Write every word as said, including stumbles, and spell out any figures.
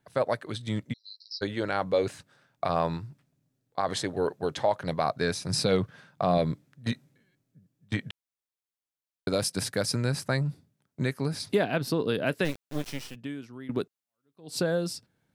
I felt like it was you. So you and I both, um, obviously, we're we're talking about this, and so um, do, do, do, with us discussing this thing, Nicholas? Yeah, absolutely. I think what you should do is read what the article says,